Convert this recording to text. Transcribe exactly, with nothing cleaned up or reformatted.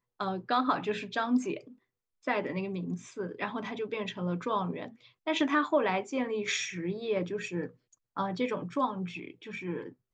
呃，刚好就是张謇在的那个名次，然后他就变成了状元。但是他后来建立实业，就是呃这种壮举，就是